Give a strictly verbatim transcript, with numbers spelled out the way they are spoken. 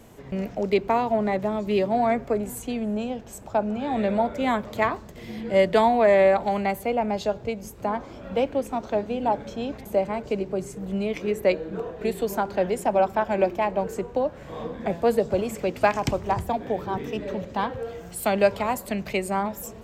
Au départ, on avait environ un policier unir qui se promenait. On a monté en quatre, euh, dont euh, on essaie la majorité du temps d'être au centre-ville à pied, considérant que les policiers d'unir risquent d'être plus au centre-ville. Ça va leur faire un local. Donc, c'est pas un poste de police qui va être ouvert à la population pour rentrer tout le temps. C'est un local, c'est une présence